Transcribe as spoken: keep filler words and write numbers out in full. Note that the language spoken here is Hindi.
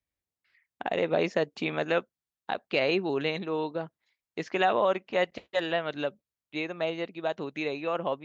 अरे भाई सच्ची मतलब, अब क्या ही बोले इन लोगों का। इसके अलावा और क्या चल रहा है मतलब? ये तो मैनेजर की बात होती रहेगी, और हॉबी